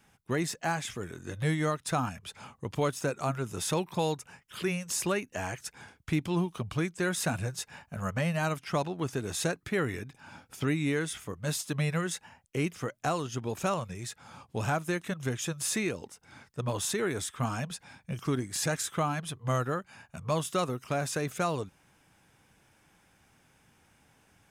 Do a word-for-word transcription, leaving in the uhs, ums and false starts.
Grace Ashford of the New York Times reports that under the so-called Clean Slate Act, people who complete their sentence and remain out of trouble within a set period, three years for misdemeanors, eight for eligible felonies, will have their convictions sealed. The most serious crimes, including sex crimes, murder, and most other Class A felonies,